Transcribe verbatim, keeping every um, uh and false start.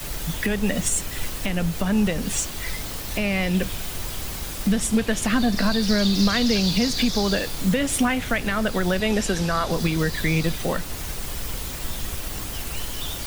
goodness and abundance. And this, with the Sabbath, God is reminding his people that this life right now that we're living, this is not what we were created for.